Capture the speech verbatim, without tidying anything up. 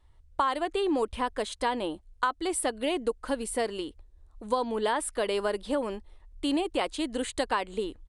पार्वती मोठ्या कष्टाने आपले सगळे दुःख विसरली व मुलास कडेवर घेऊन तिने त्याची दृष्ट काढली.